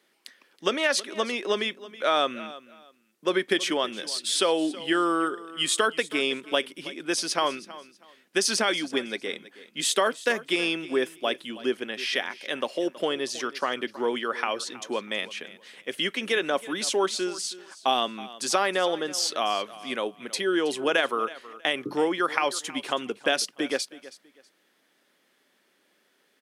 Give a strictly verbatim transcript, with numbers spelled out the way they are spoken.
Let me ask you. Let me let me um, let me pitch you on this. So you're you start the game like he, this is how I'm, this is how you win the game. You start the game with like you live in a shack, and the whole point is you're trying to grow your house into a mansion. If you can get enough resources, um, design elements, uh, you know, materials, whatever, and grow your house to become the best, biggest.